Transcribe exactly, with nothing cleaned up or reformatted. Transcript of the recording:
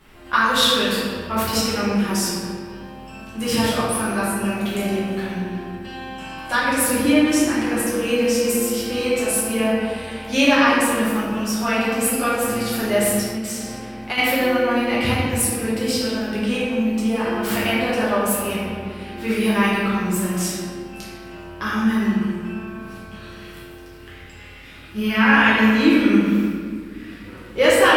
alle Schuld auf dich genommen hast und dich hast opfern lassen, damit wir leben können. Danke, dass du hier bist, danke, dass du redest, Jesus. Ich bete, dass wir, jeder einzelne von uns heute diesen Gottesdienst verlässt mit entweder einer neuen Erkenntnis über dich oder einer Begegnung mit dir, aber verändert herausgehen, wie wir hier reingekommen sind. Amen. Ja, ihr Lieben, erster